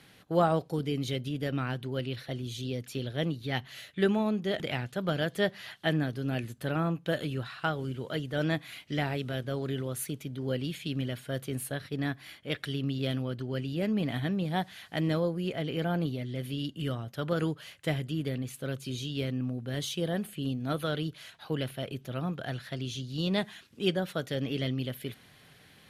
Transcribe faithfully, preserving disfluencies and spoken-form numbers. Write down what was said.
وعقود جديدة مع دول الخليجية الغنية. لوموند اعتبرت أن دونالد ترامب يحاول أيضا لعب دور الوسيط الدولي في ملفات ساخنة إقليميا ودوليا، من أهمها النووي الإيراني الذي يعتبر تهديدا استراتيجيا مباشرا في نظر حلفاء ترامب الخليجيين، إضافة إلى الملف